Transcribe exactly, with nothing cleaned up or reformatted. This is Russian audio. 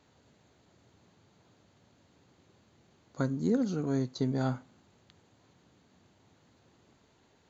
поддерживаю тебя